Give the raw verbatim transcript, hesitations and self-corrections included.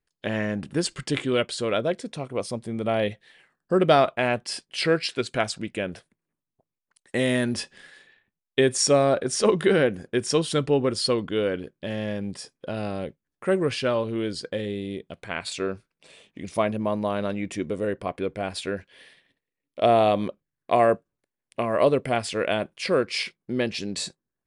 And this particular episode, I'd like to talk about something that I heard about at church this past weekend. And it's uh it's so good. It's so simple, but it's so good. And uh Craig Groeschel, who is a, a pastor, you can find him online on YouTube, a very popular pastor. Um, our our other pastor at church mentioned